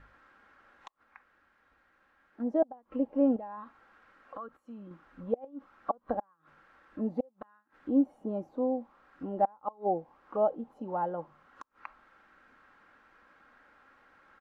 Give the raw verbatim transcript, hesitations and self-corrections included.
Nze ba kliklinga oti yei otra. Nze ba insiesu nga owo kro iti walo.